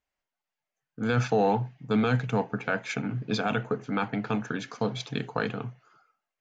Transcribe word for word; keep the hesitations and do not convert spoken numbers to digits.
Therefore, the Mercator protection is adequate for mapping countries close to the equator.